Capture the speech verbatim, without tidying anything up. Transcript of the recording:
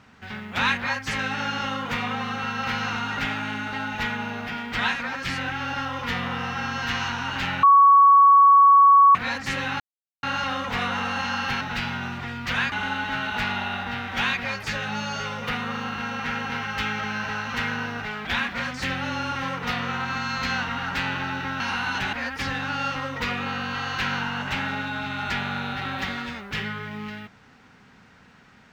I got someone. I got someone. I got someone.